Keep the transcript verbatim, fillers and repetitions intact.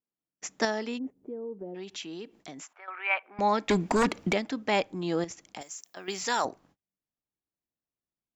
Sterling still very cheap and still react more to good than to bad news as a result.